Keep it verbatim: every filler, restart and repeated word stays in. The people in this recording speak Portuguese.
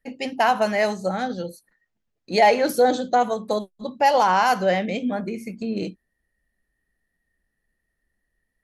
que pintava, né, os anjos. E aí os anjos estavam todos pelados. É, minha irmã disse que